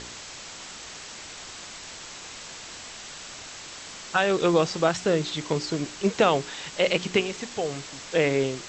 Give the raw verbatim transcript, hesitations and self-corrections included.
Ah, eu, eu gosto bastante de consumir. Então, é, é que tem esse ponto. É,